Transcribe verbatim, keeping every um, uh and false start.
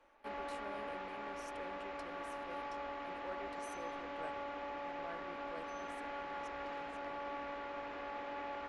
in betraying a nameless stranger to his fate in order to save her brother, and Marguerite Blake Mason in his death.